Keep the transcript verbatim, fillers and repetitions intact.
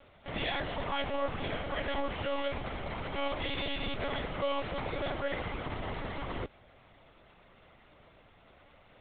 The axle high north, right now we're showing uh, eight eighty coming across, let's get that rate.